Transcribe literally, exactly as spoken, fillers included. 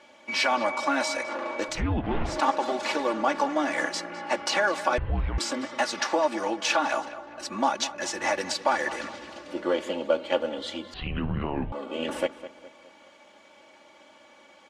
Genre classic, the tale of unstoppable killer Michael Myers had terrified Williamson as a twelve-year-old child as much as it had inspired him. The great thing about Kevin is he'd seen a real movie. In fact,